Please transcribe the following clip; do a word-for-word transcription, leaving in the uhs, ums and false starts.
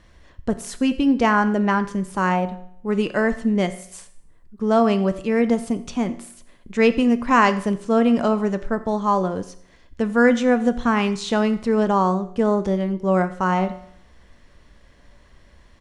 But sweeping down the mountainside were the earth mists, glowing with iridescent tints, draping the crags and floating over the purple hollows, the verdure of the pines showing through it all, gilded and glorified.